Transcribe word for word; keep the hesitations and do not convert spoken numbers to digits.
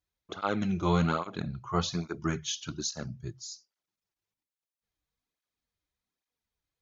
time in going out and crossing the bridge to the sandpits.